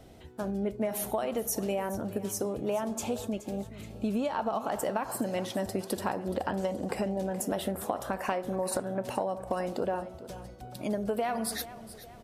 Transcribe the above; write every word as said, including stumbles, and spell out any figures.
ähm, mit mehr Freude zu lernen und wirklich so Lerntechniken, die wir aber auch als erwachsene Menschen natürlich total gut anwenden können, wenn man zum Beispiel einen Vortrag halten muss oder eine PowerPoint oder in einem Bewerbungsgespräch